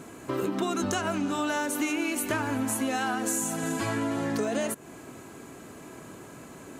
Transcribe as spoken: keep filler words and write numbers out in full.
Voy portando las distancias. Tú eres